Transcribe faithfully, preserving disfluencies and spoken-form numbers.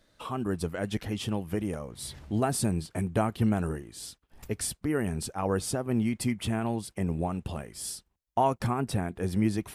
hundreds of educational videos, lessons, and documentaries. Experience our seven YouTube channels in one place. All content is music